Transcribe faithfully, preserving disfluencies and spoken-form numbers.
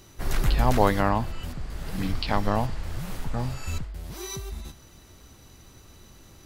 Cowboy girl. I mean cowgirl. Girl.